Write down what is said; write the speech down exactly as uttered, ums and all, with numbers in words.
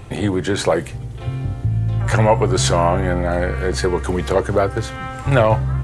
He would just like come up with a song, and I, I'd say, well, can we talk about this? No.